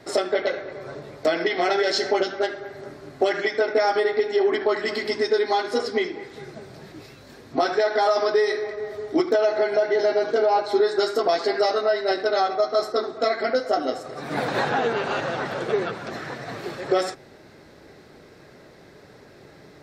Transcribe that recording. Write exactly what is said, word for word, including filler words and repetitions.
संकट थंडी म्हणावी अशी पडत नाही, पडली तर त्या अमेरिकेत एवढी पडली की कितीतरी माणसंच मिळली. मधल्या काळामध्ये उत्तराखंडला गेल्यानंतर आज सुरेश दसचं भाषण झालं नाही, नाहीतर अर्धा तास तर उत्तराखंडच चाललं असतं.